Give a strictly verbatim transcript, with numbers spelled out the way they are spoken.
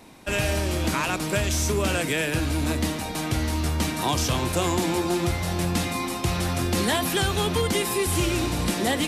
À la pêche ou à la guerre, en chantant. La fleur au bout du fusil, la